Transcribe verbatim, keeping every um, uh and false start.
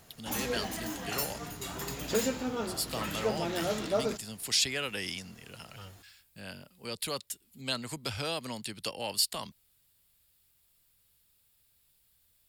Och när det eventet inte blir av så stannar av. Det är ingenting som forcerar dig in i det här. Mm. Eh, och jag tror att människor behöver någon typ av avstamp.